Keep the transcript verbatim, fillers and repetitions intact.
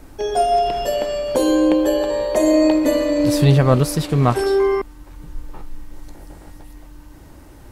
Das finde ich aber lustig gemacht.